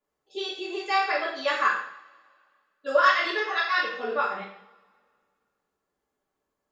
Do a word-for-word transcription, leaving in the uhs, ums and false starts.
ที่ที่ที่แจ้งไปเมื่อกี้อะค่ะหรือว่าอันนี้เป็นพนักงานอีกคนหรือเปล่าคะเนี่ย